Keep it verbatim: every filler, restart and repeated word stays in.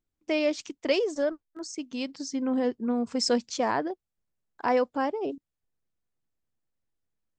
Tentei acho que três anos seguidos e não, re- não fui sorteada. Aí eu parei.